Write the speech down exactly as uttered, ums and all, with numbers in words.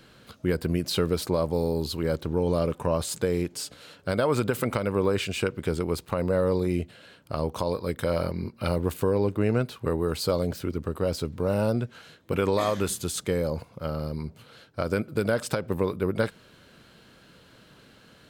We had to meet service levels. We had to roll out across states. And that was a different kind of relationship because it was primarily, I'll call it like um, a referral agreement where we were selling through the Progressive brand, but it allowed us to scale. Um, uh, then the next type of, the next